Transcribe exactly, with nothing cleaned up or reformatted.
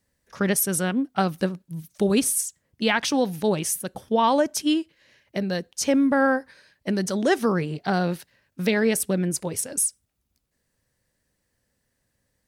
criticism of the voice, the actual voice, the quality and the timbre and the delivery of various women's voices.